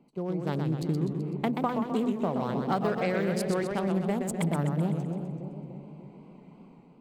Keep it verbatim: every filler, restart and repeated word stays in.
stories on YouTube, and find info on other area storytelling events and our net